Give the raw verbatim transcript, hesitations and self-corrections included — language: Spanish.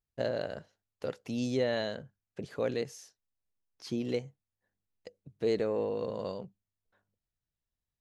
ah, tortilla, frijoles, chile, pero